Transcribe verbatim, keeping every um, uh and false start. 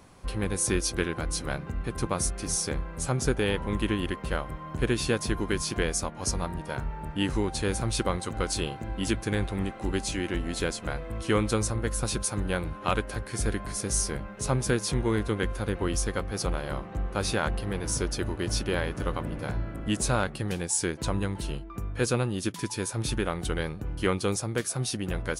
히메네스의 지배를 받지만 페투바스티스 삼 세대의 봉기를 일으켜 페르시아 제국의 지배에서 벗어납니다. 이후 제삼십 왕조까지 이집트는 독립국의 지위를 유지하지만 기원전 삼백사십삼 년 아르타크세르크세스 삼 세의 침공에도 넥타레보 이 세가 패전하여 다시 아케메네스 제국의 지배하에 들어갑니다. 이 차 아케메네스 점령기 패전한 이집트 제삼십일 왕조는 기원전 삼백삼십이 년까지